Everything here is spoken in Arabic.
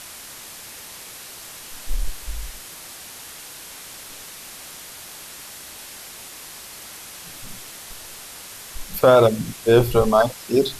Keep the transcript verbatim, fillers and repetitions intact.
فعلا بيفرق معاك كتير.